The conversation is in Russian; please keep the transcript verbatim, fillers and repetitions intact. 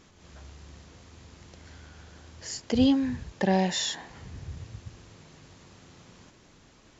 стрим треш